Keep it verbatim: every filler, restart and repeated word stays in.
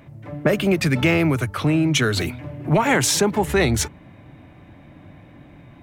making it to the game with a clean jersey. Why are simple things